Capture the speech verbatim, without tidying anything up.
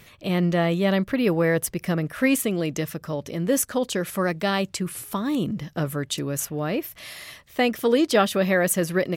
And uh, yet I'm pretty aware it's become increasingly difficult in this culture for a guy to find a virtuous wife. Thankfully, Joshua Harris has written